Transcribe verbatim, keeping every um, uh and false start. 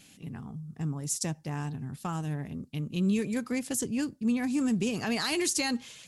you know, Emily's stepdad and her father, and and, and your, your grief is that you, I mean, you're a human being. I mean, I understand